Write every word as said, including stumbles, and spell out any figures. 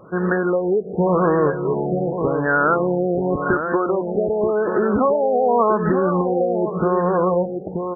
मिले थे शुक्र करे इहो भी मिले थो।